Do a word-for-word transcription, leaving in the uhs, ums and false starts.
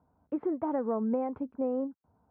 Isn't that a romantic name?